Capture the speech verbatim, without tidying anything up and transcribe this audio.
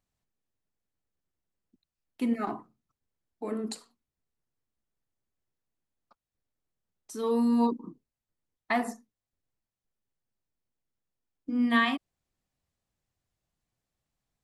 Genau. Und so, also nein.